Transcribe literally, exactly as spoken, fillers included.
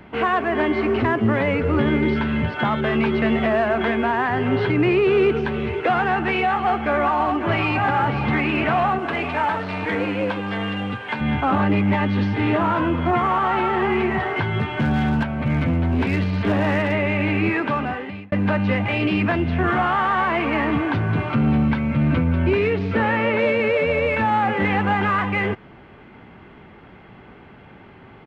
Habit and she can't break loose, stopping each and every man she meets. Gonna be a hooker on Bleecker Street, on Bleecker Street. Honey, can't you see I'm crying? You say you're gonna leave it, but you ain't even trying. You say